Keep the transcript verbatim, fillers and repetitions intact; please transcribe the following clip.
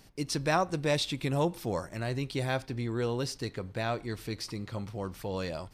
it's about the best you can hope for. And I think you have to be realistic about your fixed income portfolio.